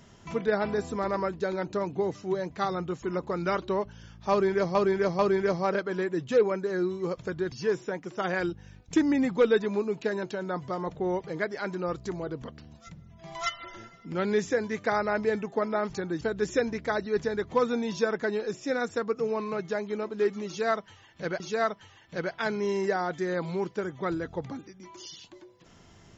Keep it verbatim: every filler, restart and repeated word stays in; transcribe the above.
fudde hande sumanama janganton go fu en kalando filla ko darto hawrinde hawrinde hawrinde horeɓe leyɗe joyi wonde e fedde G cinq Sahel timmini golleji muɗum keñanto en dam Bamako ɓe gaɗi andinore timmode batu nonni syndicat na mbiyen du konnantede fedde syndicat ji wiyetede cause Niger kañum e SYNASEB ɗum wonno jangguinoɓe leydi Niger eɓe Niger eɓe anni yaade murtere golle ko balɗe ɗiɗi